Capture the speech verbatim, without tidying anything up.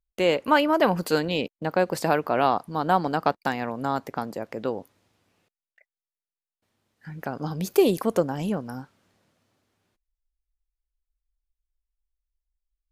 で、まあ今でも普通に仲良くしてはるから、まあ何もなかったんやろうなって感じやけど、なんかまあ見ていいことないよな。